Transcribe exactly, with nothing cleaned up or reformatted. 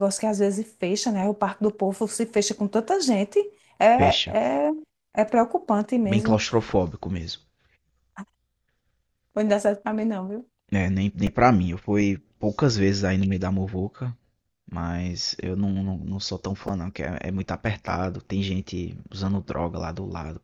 negócio que às vezes fecha, né? O Parque do Povo se fecha com tanta gente. É, Fecha. é, é preocupante Bem mesmo. claustrofóbico mesmo. Não dá certo pra mim, não, viu? É, nem, nem pra mim. Eu fui poucas vezes aí no meio da muvuca, mas eu não, não, não sou tão fã não, que é, é muito apertado. Tem gente usando droga lá do lado.